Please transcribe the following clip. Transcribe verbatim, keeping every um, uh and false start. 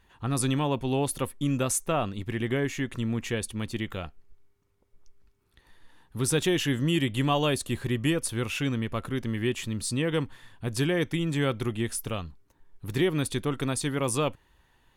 Она занимала полуостров Индостан и прилегающую к нему часть материка. Высочайший в мире Гималайский хребет с вершинами, покрытыми вечным снегом, отделяет Индию от других стран. В древности только на северо-западе